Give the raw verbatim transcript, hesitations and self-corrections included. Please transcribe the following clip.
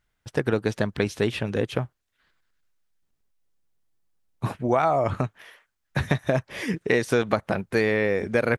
Este creo que está en PlayStation, de hecho. ¡Wow! Eso es bastante de